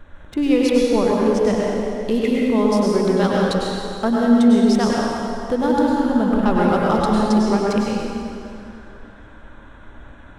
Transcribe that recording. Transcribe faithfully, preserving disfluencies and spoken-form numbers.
Two years before his death, Adrian Paul's overdeveloped, unknown to himself, the not uncommon power of automatic writing.